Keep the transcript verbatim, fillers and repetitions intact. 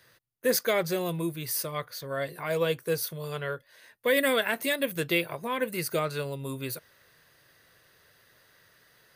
this Godzilla movie sucks, or I, I like this one, or but you know, at the end of the day, a lot of these Godzilla movies